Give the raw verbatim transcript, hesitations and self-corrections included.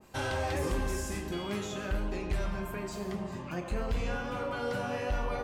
Situation think I'm facing I can't